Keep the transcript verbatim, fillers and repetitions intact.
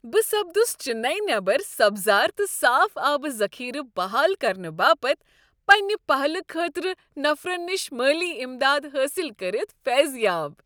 بہٕ سپدُس چنئی نیبر سبزار تہٕ صاف آبہٕ ذخیرٕ بحال کرنہٕ باپتھ پننہ پہلہِ خٲطرٕ نفرن نش مٲلی امداد حٲصل کٔرتھ فیضیاب۔